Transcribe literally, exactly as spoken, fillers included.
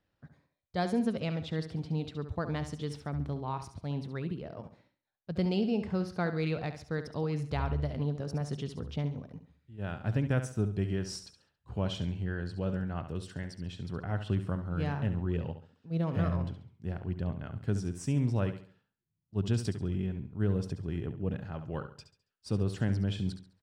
Dozens of amateurs continued to report messages from the Lost Planes radio, but the Navy and Coast Guard radio experts always doubted that any of those messages were genuine. Yeah, I think that's the biggest question here, is whether or not those transmissions were actually from her yeah. and real. We don't and, know. Yeah, we don't know, because it seems like logistically and realistically it wouldn't have worked. So those transmissions